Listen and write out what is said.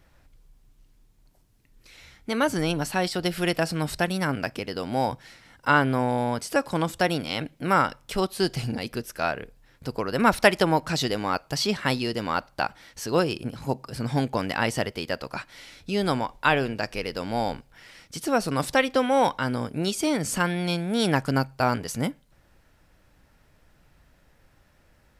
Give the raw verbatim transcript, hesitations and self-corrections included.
で、まずね、今最初で触れたそのふたりなんだけれども、あのー、実はこのふたりね、まあ共通点がいくつかあるところで、まあふたりとも歌手でもあったし、俳優でもあった、すごいその香港で愛されていたとかいうのもあるんだけれども、実はそのふたりともあのにせんさんねんに亡くなったんですね。